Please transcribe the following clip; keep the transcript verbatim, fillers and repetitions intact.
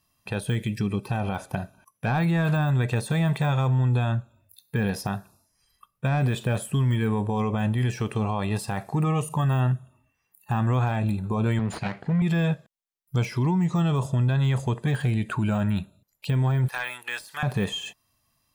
کسایی که جلوتر رفتن برگردن و کسایی هم که عقب موندن برسن. بعدش دستور میده با بار و بندیل شترها یه سکو درست کنن. همراه علی بالای اون سکو میره و شروع میکنه به خوندن یه خطبه خیلی طولانی که مهمترین قسمتش